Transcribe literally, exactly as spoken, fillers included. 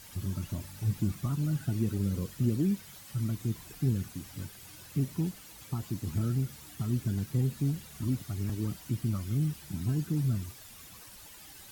És amb això, amb qui us parla, Javier Rivero, i avui amb aquests un artista. Echo, Patsy O'Hearn, Talisa Mackenzie, Luis Paniagua i finalment Michael Knight.